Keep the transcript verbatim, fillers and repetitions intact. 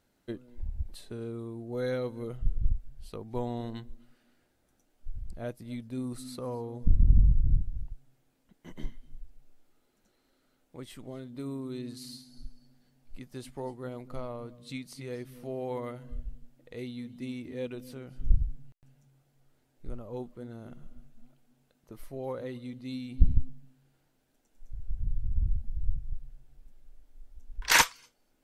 to wherever. So boom, after you do so, what you want to do is get this program called G T A four A U D editor. You're gonna open a, the four A U D.